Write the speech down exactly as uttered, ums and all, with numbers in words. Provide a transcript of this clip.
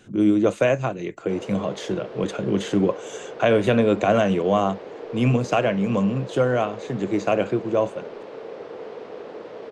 有有叫 feta 的也可以，挺好吃的，我尝我吃过。还有像那个橄榄油啊，柠檬撒点柠檬汁儿啊，甚至可以撒点黑胡椒粉。